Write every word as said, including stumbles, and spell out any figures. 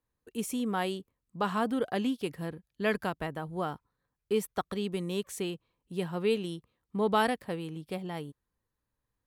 اسی مائی بہادر علی کے گھر لڑکا پیدا ہوا اس تقریب نیک سے یہ حویلی مبارک حویلی کہلائی ۔